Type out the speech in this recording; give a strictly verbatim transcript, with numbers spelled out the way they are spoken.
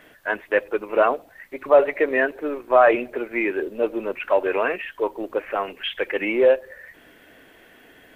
antes da época do verão, e que basicamente vai intervir na zona dos Caldeirões, com a colocação de estacaria,